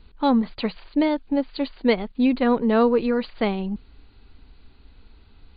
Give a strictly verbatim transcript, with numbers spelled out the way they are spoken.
Oh, Mister Smith, Mister Smith, you don't know what you're saying.